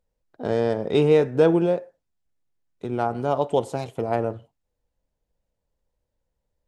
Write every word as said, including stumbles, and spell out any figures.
آه، ايه هي الدولة اللي عندها أطول ساحل في العالم؟